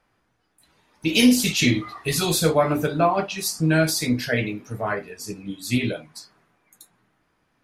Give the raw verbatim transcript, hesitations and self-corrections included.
The institute is also one of the largest nursing training providers in New Zealand.